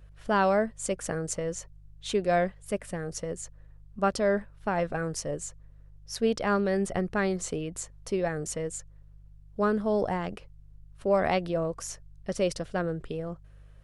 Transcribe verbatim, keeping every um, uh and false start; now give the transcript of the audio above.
Flour, six ounces. Sugar, six ounces. Butter, five ounces. Sweet almonds and pine seeds, two ounces. One whole egg. Four egg yolks. A taste of lemon peel.